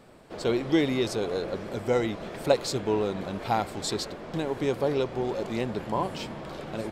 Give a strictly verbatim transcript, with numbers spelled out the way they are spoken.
So it really is a, a, a very flexible and, and powerful system. And it will be available at the end of March. And it